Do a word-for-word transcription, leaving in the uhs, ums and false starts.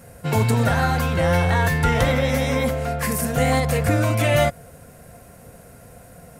大人になって崩れてくけ